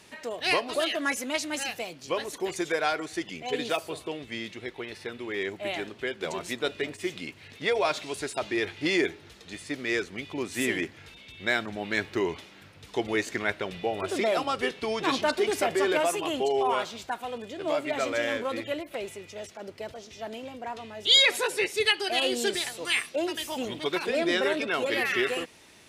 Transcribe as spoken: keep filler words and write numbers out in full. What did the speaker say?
É, vamos, quanto mais se mexe, mais é. se fede. Vamos se considerar fede. o seguinte, é ele isso. já postou um vídeo reconhecendo o erro, pedindo é. perdão. Pedindo a vida desculpa. tem que seguir. E eu acho que você saber rir de si mesmo, inclusive, né, no momento como esse que não é tão bom tudo assim, bem. é uma virtude. Não, a gente tá tem que certo. saber levar é o seguinte, uma boa. Ó, a gente tá falando de novo e a gente leve. lembrou do que ele fez. Se ele tivesse ficado quieto, a gente já nem lembrava mais. Isso, Cecília, adorei, é isso mesmo. É, Enfim, não tô defendendo aqui não, que ele fez.